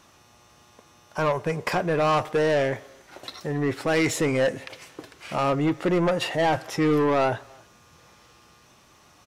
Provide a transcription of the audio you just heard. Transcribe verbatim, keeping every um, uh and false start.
I don't think cutting it off there and replacing it, um, you pretty much have to uh,